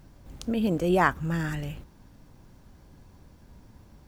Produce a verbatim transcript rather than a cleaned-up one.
ไม่เห็นจะอยากมาเลย